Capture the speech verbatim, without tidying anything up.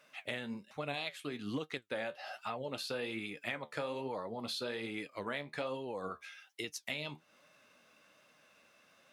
And when I actually look at that, I want to say Amoco, or I want to say Aramco, or it's Am.